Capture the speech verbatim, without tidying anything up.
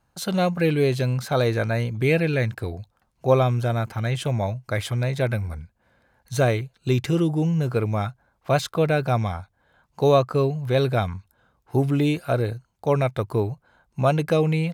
सा-सोनाब रेलवेजों सालायजानाय बे रेललाइनखौ ग'लाम जाना थानाय समाव गायसननाय जादोंमोन, जाय लैथोरुगुं नोगोरमा वास्को दा गामा, गोवाखौ बेलगाम, हुबली आरो कर्नाटकखौ मडगांवनि